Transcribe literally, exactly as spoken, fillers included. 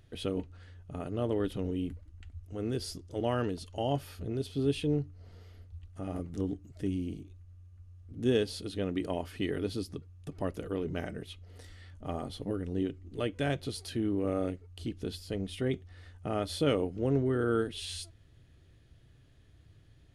So uh, in other words, when we when this alarm is off in this position, uh, the the this is going to be off here. This is the, the part that really matters. Uh, so we're going to leave it like that just to uh, keep this thing straight. Uh, so when we're